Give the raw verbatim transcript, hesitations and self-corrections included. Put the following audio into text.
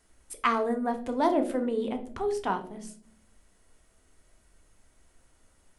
Alan left the letter for me at the post office.